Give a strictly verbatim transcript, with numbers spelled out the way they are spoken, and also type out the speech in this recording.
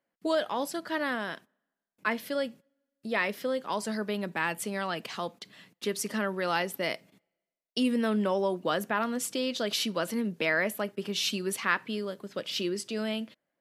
Well, it also kind of, I feel like, yeah, I feel like also her being a bad singer, like, helped Gypsy kind of realize that even though Nola was bad on the stage, like, she wasn't embarrassed, like, because she was happy, like, with what she was doing.